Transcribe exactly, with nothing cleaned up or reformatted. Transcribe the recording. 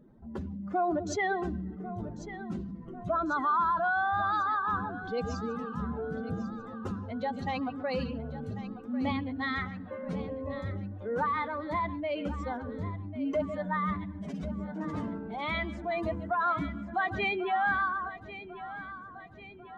Chroma tune, chroma tune from the heart of Dixie. And just hang my praise, Mandy Nine, right on that Mason Dixie line, and swing it from Virginia